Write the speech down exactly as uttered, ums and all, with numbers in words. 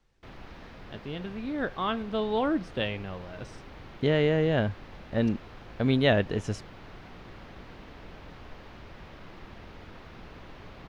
At the end of the year, on the Lord's Day, no less. Yeah, yeah, yeah. And, I mean, yeah, it's just...